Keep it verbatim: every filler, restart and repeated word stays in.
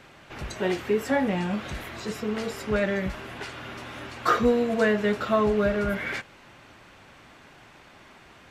But it fits her now. It's just a little sweater. Cool weather, cold weather.